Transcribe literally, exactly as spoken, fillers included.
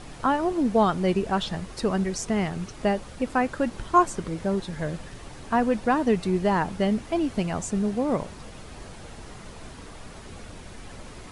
I only want Lady Ushant to understand that if I could possibly go to her, I would rather do that than anything else in the world."